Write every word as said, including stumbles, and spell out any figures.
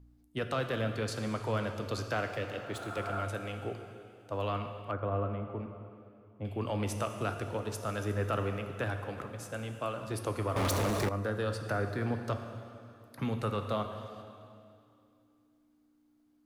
Ja taiteilijan työssä niin mä koen, että on tosi tärkeää, että pystyy tekemään sen niin kuin, tavallaan aika lailla niin kuin, niin kuin omista lähtökohdistaan ja siinä ei tarvitse niin kuin tehdä kompromisseja niin paljon. Siis toki varmasti on tilanteita, joissa täytyy, mutta, mutta tota,